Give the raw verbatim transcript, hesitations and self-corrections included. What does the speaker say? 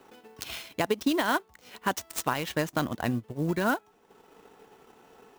Ja, Bettina hat zwei Schwestern und einen Bruder.